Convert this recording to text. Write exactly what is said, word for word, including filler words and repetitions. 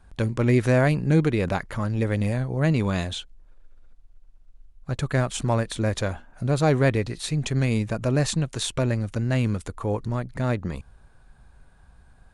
Don't believe there ain't nobody of that kind living here or anywheres." I took out Smollett's letter, and as I read it, it seemed to me that the lesson of the spelling of the name of the court might guide me.